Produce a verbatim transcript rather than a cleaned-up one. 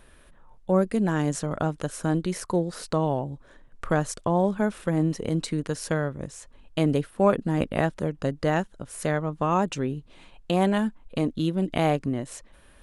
Organizer of the Sunday school stall pressed all her friends into the service, and a fortnight after the death of Sarah Vaudrey, Anna and even Agnes